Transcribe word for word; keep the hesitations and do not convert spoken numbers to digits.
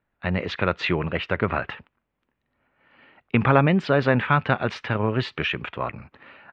eine Eskalation rechter Gewalt. Im Parlament sei sein Vater als Terrorist beschimpft worden.